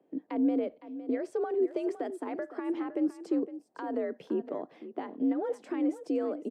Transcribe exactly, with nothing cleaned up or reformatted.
Admit it, you're someone who thinks that cybercrime happens to other people, that no one's trying to steal